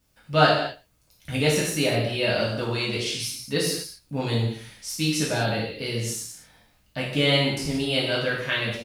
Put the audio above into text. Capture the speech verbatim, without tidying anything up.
But I guess it's the idea of the way that she's this woman speaks about it is, again, to me, another kind of